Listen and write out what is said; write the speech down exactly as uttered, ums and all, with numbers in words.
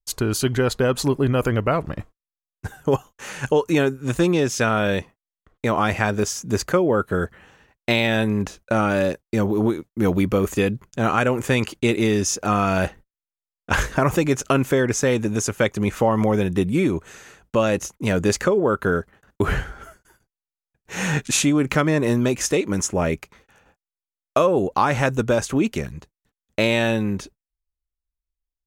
to suggest absolutely nothing about me. well, well, you know, the thing is, uh, you know, I had this this coworker, and uh, you know, we, you know, we both did. And I don't think it is. Uh, I don't think it's unfair to say that this affected me far more than it did you. But you know, this coworker, she would come in and make statements like, "Oh, I had the best weekend," and